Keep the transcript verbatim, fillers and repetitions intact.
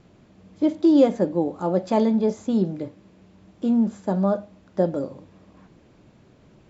Fifty years ago, our challenges seemed insurmountable.